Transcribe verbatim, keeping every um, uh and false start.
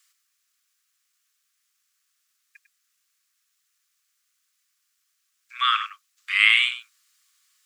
Mano, bem...